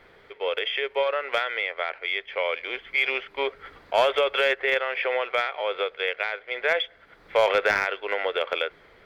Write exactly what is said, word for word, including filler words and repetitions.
بارش باران و محورهای چالوس، فیروزکوه، آزادراه تهران شمال و آزادراه قزوین رشت فاقد هر گونه مداخلت